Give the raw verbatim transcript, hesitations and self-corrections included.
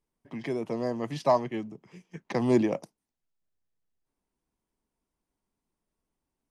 كل كده تمام، مفيش طعم كبده. كملي بقى.